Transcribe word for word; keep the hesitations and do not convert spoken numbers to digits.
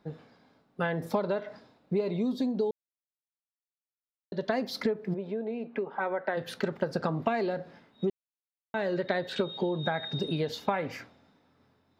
and further we are using those the TypeScript. We, you need to have a TypeScript as a compiler which will compile the TypeScript code back to the E S five.